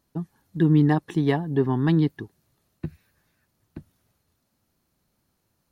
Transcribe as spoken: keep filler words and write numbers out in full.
Domina plia devant Magnéto.